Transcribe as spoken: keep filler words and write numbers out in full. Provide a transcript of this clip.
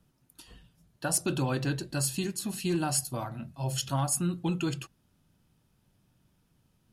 Das bedeutet, dass viel zu viel Lastwagen auf Straßen und durch